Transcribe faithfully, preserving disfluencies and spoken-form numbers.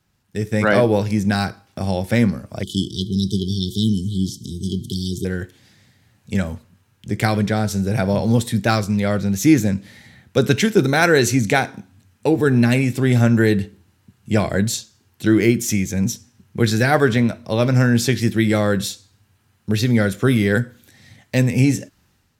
They think, right. oh, well, he's not a Hall of Famer. Like, he, like when you think of a Hall of Famer, he's, you think of guys that are, you know, the Calvin Johnsons that have almost two thousand yards in a season. But the truth of the matter is he's got over nine thousand three hundred yards through eight seasons, which is averaging eleven sixty-three yards, receiving yards per year. And he's